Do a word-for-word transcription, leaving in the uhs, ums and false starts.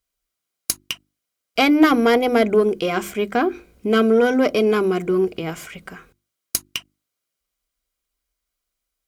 En nam mane maduong' e Afrika? Nam Lolwe en nam maduong' e Afrika.